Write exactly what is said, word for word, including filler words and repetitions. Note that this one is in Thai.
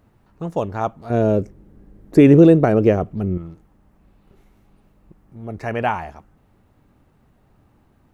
น้องฝนครับเอ่อซีนที่เพิ่งเล่นไปเมื่อกี้ครับมันมันใช้ไม่ได้ครับ